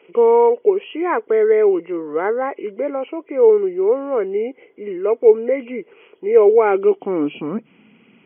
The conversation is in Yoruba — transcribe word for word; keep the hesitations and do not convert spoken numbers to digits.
Gan-an kò sí àpẹẹrẹ òjò rárá, ìgbélọsókè oòrùn yóò ràn ní ìlọ́po méjì ní ọwọ́ aago kan ọ̀sán.